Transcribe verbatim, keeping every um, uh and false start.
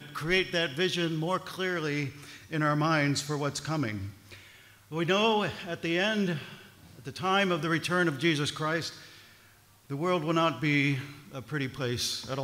create that vision more clearly in our minds for what's coming. We know at the end, at the time of the return of Jesus Christ, the world will not be a pretty place at all.